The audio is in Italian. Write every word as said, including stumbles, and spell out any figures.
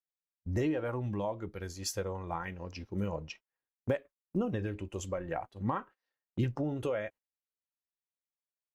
Devi avere un blog per esistere online oggi come oggi? Beh, non è del tutto sbagliato, ma il punto è